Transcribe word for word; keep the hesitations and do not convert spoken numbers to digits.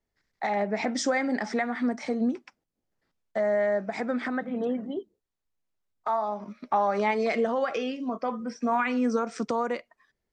أه بحب شوية من أفلام أحمد حلمي. أه بحب محمد هنيدي. اه اه يعني اللي هو ايه، مطب صناعي، ظرف طارق.